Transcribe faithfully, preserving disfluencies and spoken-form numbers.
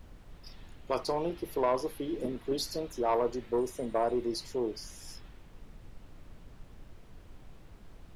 Platonic philosophy and Christian theology both embody these truths.